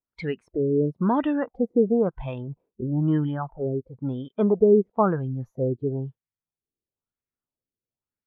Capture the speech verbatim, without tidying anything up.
to experience moderate to severe pain in your newly operated knee in the days following your surgery.